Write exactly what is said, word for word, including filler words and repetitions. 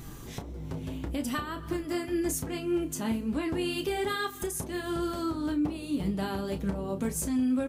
It happened in the springtime when we get off the school, and me and Alec Robertson were